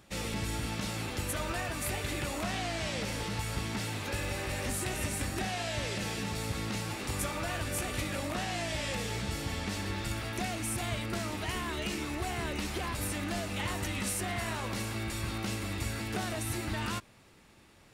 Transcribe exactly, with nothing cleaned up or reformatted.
Don't let them take it away. Cause this is the day. Don't let them take it away. They say move out, eat well. You got to look after yourself. But I see now